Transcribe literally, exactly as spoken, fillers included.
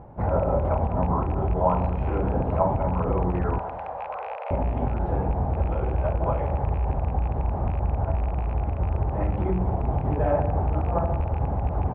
Uh, council member response should have been council member over here and he presented and voted that way. Thank you. Did you do that?